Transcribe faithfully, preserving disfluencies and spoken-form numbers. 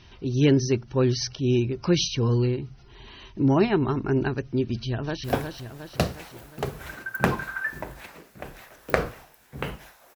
język polski, kościoły. Moja mama nawet nie widziała, że...